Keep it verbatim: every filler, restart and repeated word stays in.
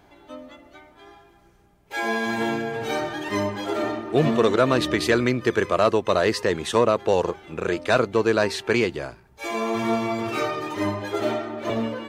Un programa especialmente preparado para esta emisora por Ricardo de la Espriella.